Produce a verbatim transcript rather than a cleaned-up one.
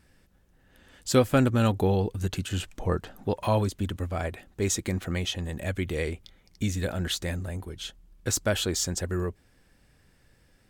So a fundamental goal of the teacher's report will always be to provide basic information in everyday, easy-to-understand language, especially since every report